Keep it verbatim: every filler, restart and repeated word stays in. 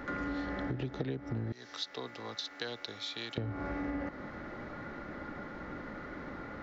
великолепный век сто двадцать пятая серия